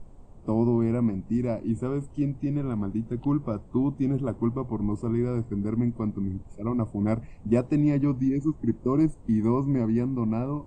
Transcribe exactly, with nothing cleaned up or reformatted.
todo era mentira. ¿Y sabes quién tiene la maldita culpa? Tú tienes la culpa por no salir a defenderme en cuanto me empezaron a funar. Ya tenía yo diez suscriptores y dos me habían donado